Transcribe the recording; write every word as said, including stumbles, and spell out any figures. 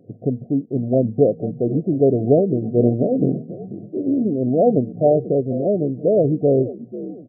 complete in one book. And so you can go to Romans, but in Romans, in Romans, Paul says in Romans there, he goes,